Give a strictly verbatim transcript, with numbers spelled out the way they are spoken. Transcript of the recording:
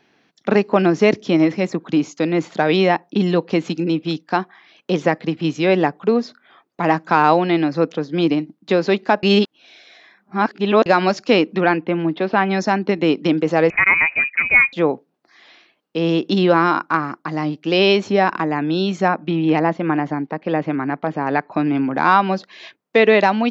reconocer quién es Jesucristo en nuestra vida y lo que significa el sacrificio de la cruz para cada uno de nosotros. Miren, yo soy católica, aquí lo digamos que durante muchos años antes de, de empezar yo eh, iba a, a la iglesia, a la misa, vivía la Semana Santa, que la semana pasada la conmemorábamos, pero era muy